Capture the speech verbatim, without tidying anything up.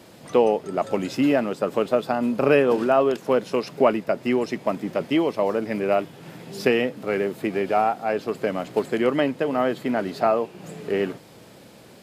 La policía, nuestras fuerzas han redoblado esfuerzos cualitativos y cuantitativos. Ahora el general se referirá a esos temas. Posteriormente, una vez finalizado el